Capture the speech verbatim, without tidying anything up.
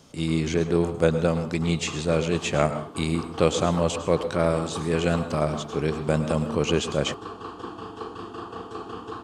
i Żydów będą gnić za życia i to samo spotka zwierzęta, z których będą korzystać.